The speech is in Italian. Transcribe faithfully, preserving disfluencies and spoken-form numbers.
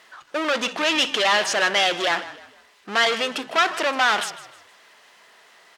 uno di quelli che alza la media, ma il ventiquattro marzo